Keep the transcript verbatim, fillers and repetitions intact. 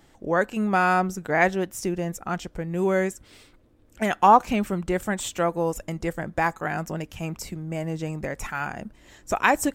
working moms, graduate students, entrepreneurs, and all came from different struggles and different backgrounds when it came to managing their time. So I took